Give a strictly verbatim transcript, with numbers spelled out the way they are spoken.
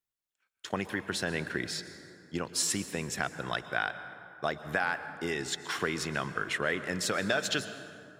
twenty-three percent increase. You don't see things happen like that. Like that is crazy numbers, right? And so, and that's just